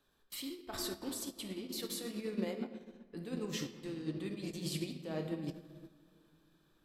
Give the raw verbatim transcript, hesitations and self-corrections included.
finit par se constituer sur ce lieu même de nos jours, de deux mille dix-huit à deux mille vingt.